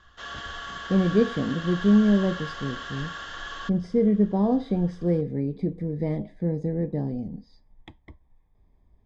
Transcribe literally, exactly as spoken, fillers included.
In addition, the Virginia legislature considered abolishing slavery to prevent further rebellions.